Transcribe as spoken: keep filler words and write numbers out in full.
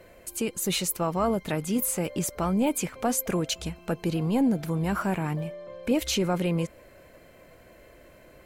существовала традиция исполнять их по строчке, попеременно двумя хорами. Певчие во время